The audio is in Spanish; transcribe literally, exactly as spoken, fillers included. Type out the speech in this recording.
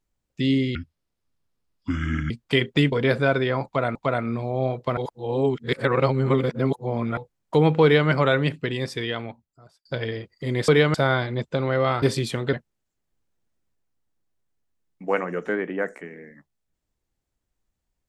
Sí, ¿qué tip podrías dar, digamos, para, para no, para oh, errores lo mismo que tenemos con cómo podría mejorar mi experiencia, digamos, eh, en esa, en esta nueva decisión que... Bueno, yo te diría que